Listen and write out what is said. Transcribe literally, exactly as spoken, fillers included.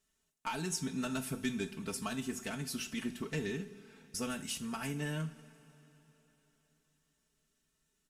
alles miteinander verbindet. Und das meine ich jetzt gar nicht so spirituell, sondern ich meine